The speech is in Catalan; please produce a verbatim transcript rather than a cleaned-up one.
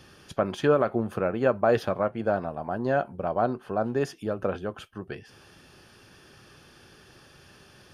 L'expansió de la confraria va ésser ràpida en Alemanya, Brabant, Flandes i altres llocs propers.